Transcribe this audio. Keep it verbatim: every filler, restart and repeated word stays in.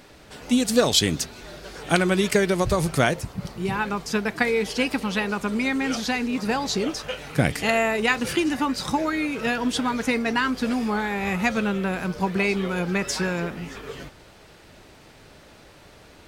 die het wel zint. Annemarie, kan je daar wat over kwijt? Ja, dat, daar kan je zeker van zijn dat er meer mensen zijn die het wel zint. Kijk. Uh, ja, de vrienden van het Gooi, uh, om ze maar meteen bij naam te noemen, uh, hebben een, een probleem uh, met... Uh,